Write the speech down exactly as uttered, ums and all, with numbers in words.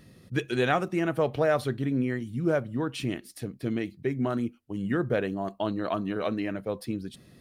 the, the, now that the N F L playoffs are getting near, you have your chance to, to make big money when you're betting on, on your on your on the N F L teams that you